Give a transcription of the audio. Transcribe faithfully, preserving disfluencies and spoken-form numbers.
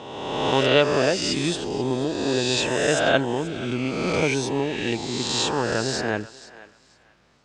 Andrea Pollack illustre au moment où la nation est allemande domine outrageusement les compétitions internationales.